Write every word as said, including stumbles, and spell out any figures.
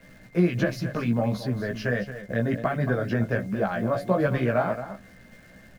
e Jesse Plemons invece eh, nei panni dell'agente F B I, una storia vera